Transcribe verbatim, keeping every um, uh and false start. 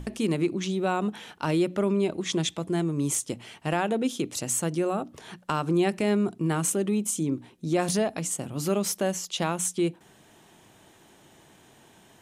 taky nevyužívám a je pro mě už na špatném místě. Ráda bych ji přesadila a v nějakém následujícím jaře, až se rozroste z části